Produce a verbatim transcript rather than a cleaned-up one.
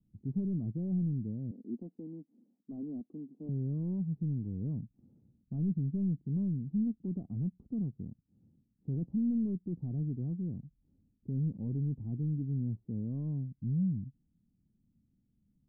주사를 맞아야 하는데 의사쌤이 많이 아픈 주사예요 하시는 거예요. 많이 긴장했지만 생각보다 안 아프더라고요. 제가 참는 걸 또 잘하기도 하고요. 괜히 어른이 다 된 기분이었어요. 음.